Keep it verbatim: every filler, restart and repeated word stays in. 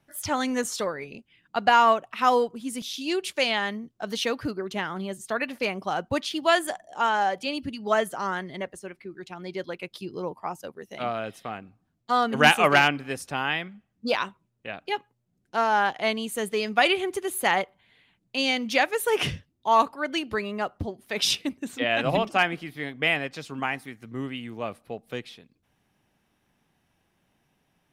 telling this story about how he's a huge fan of the show Cougar Town. He has started a fan club, which he was, uh, Danny Pudi was on an episode of Cougar Town. They did like a cute little crossover thing. Oh, that's fun. Um, Ar- around they, this time? Yeah. Yeah. Yep. Uh, and he says they invited him to the set, and Jeff is like awkwardly bringing up Pulp Fiction. Yeah, the whole time he keeps being like, man, that just reminds me of the movie you love, Pulp Fiction.